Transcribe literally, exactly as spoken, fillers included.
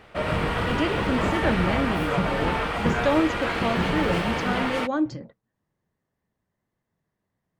He didn't consider mending the stones could fall through any time they wanted.